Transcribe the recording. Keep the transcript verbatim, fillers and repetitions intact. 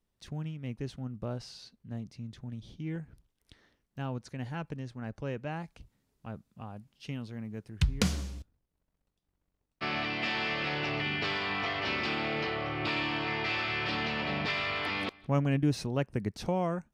twenty, make this one bus nineteen twenty here. Now what's going to happen is when I play it back, my uh, channels are going to go through here. What I'm going to do is select the guitar,